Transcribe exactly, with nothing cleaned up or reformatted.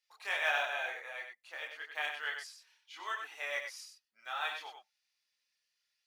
Ken, uh, uh, Kendrick Kendricks, Jordan Hicks, Nigel